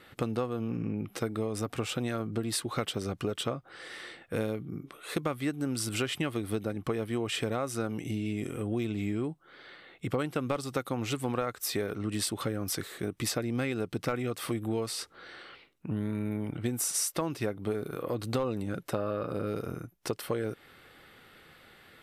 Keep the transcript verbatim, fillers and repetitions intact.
pędowym tego zaproszenia byli słuchacze Zaplecza. Chyba w jednym z wrześniowych wydań pojawiło się Razem i Will You. I pamiętam bardzo taką żywą reakcję ludzi słuchających. Pisali maile, pytali o twój głos. Więc stąd jakby oddolnie ta, to twoje